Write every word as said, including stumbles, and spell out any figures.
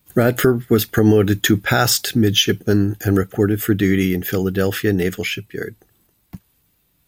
Radford was promoted to Past Midshipman and reported for duty in Philadelphia Naval Shipyard.